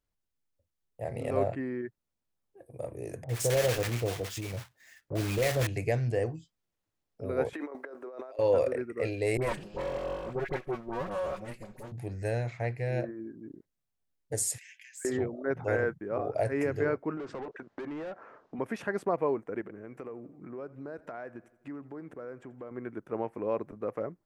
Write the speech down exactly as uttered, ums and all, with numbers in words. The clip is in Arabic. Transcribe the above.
يعني انا لوكي. بحسها لعبه غريبه وغشيمه. واللعبه اللي جامده قوي و... الغشيمة بجد بقى، انا عارف انت اه هتقول ايه دلوقتي. اللي هي امريكان فوتبول. اه امريكان فوتبول ده حاجه، دي بس في كسر دي أمنية وضرب حياتي. اه هي وقتل فيها و... كل إصابات الدنيا، ومفيش حاجة اسمها فاول تقريبا. يعني انت لو الواد مات عادي تجيب البوينت، بعدين نشوف بقى مين اللي اترمى في الأرض ده، فاهم؟